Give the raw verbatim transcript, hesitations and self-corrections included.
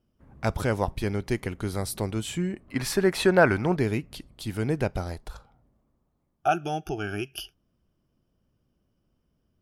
Après avoir pianoté quelques instants dessus, il sélectionna le nom d'Eric qui venait d'apparaître. Alban pour Eric.